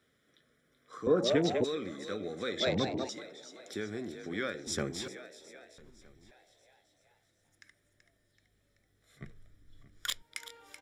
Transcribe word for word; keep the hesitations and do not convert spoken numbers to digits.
合情合理的，我为什么不接？因为你不愿意相亲。